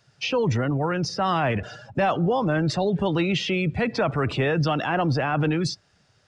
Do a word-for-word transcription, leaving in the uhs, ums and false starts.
Children were inside. That woman told police she picked up her kids on Adams Avenue